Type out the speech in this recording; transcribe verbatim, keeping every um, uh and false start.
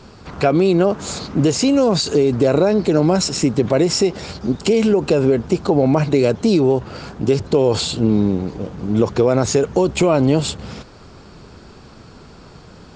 camino. Decinos eh, de arranque nomás, si te parece, qué es lo que advertís como más negativo de estos, mmm, los que van a ser ocho años,